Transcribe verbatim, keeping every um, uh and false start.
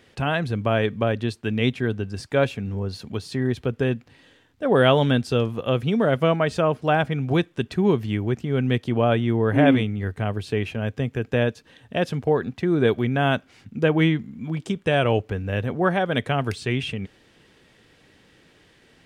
times, and by, by just the nature of the discussion was, was serious, but that there were elements of, of humor. I found myself laughing with the two of you, with you and Mickey, while you were mm. having your conversation. I think that that's, that's important too, that we not that we we keep that open, that we're having a conversation.